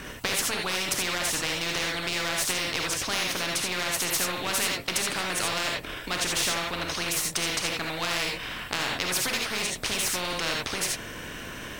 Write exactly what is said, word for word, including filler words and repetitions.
basically waiting to be arrested. They knew they were going to be arrested. It was planned for them to be arrested, so it wasn't, it didn't come as all that much of a shock when the police did take them away. Uh, it was pretty peaceful. The police